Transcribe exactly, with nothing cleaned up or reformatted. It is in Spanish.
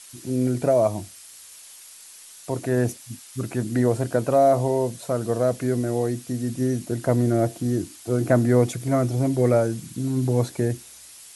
en el trabajo, porque, es- porque vivo cerca del trabajo, salgo rápido, me voy, ti, ti, ti, el camino de aquí, en cambio ocho kilómetros en bola, en un bosque.